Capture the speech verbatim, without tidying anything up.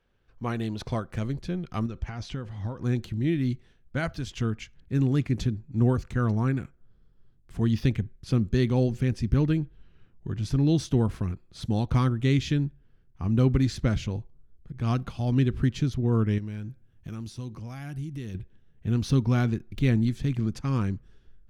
My name is Clark Covington. I'm the pastor of Heartland Community Baptist Church in Lincolnton, North Carolina. Before you think of some big old fancy building, we're just in a little storefront, small congregation. I'm nobody special, but God called me to preach his word, amen. And I'm so glad he did. And I'm so glad that, again, you've taken the time